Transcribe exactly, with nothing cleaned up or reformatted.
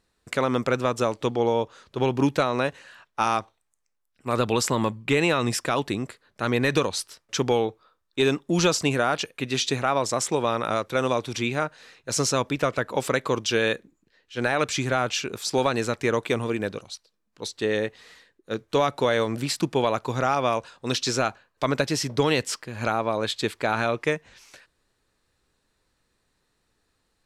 Kelemen predvádzal, to bolo, to bolo brutálne. A Mladá Boleslav má geniálny scouting, tam je Nedorost, čo bol jeden úžasný hráč, keď ešte hrával za Slován a trénoval tu Říha. Ja som sa ho pýtal tak off record, že, že najlepší hráč v Slovane za tie roky, on hovorí Nedorost. Proste to, ako aj on vystupoval, ako hrával, on ešte za, pamätáte si, Doneck hrával ešte v ká há elke.